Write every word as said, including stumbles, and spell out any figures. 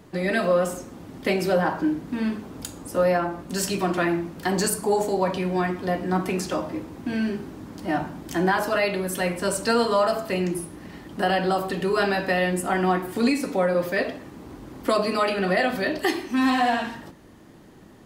The universe, things will happen. Mm. So yeah, just keep on trying and just go for what you want. Let nothing stop you. Mm. Yeah, and that's what I do. It's like there's still a lot of things that I'd love to do, and my parents are not fully supportive of it. Probably not even aware of it.